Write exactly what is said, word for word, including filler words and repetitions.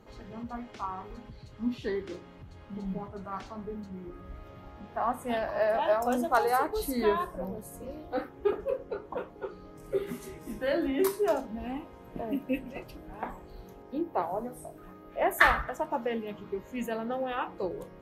Chegando da Itália, não chega, por hum. conta da pandemia. Então, assim, é, é, é um paliativo. Que delícia, né? É. Então, olha só. Essa, essa tabelinha aqui que eu fiz, ela não é à toa.